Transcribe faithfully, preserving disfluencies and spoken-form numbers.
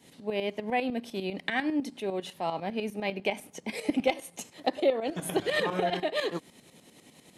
with Ray McCune and George Farmer, who's made a guest guest appearance.